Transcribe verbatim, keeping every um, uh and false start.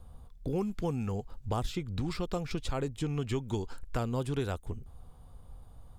কোন পণ্য বার্ষিক দুই শতাংশ ছাড়ের জন্য যোগ্য তা নজরে রাখুন।